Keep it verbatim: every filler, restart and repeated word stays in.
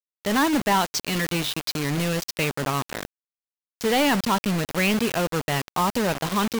then I'm about to introduce you to your newest favorite author. Today I'm talking with Randy Overbeck, author of The Haunted